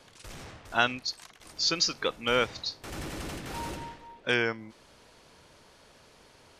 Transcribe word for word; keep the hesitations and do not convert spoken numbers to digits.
And since it got nerfed, um,